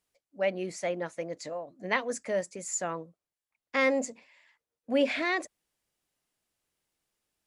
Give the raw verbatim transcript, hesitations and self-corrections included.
When You Say Nothing at All. And that was Kirsty's song. And we had